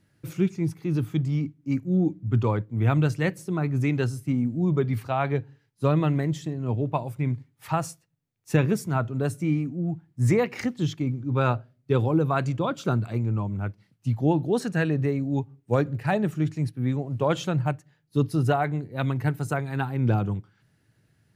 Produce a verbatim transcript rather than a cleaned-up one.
Flüchtlingskrise für die E U bedeuten? Wir haben das letzte Mal gesehen, dass es die E U über die Frage, soll man Menschen in Europa aufnehmen, fast zerrissen hat und dass die E U sehr kritisch gegenüber der Rolle war, die Deutschland eingenommen hat. Die gro große Teile der E U wollten keine Flüchtlingsbewegung und Deutschland hat sozusagen, ja, man kann fast sagen, eine Einladung.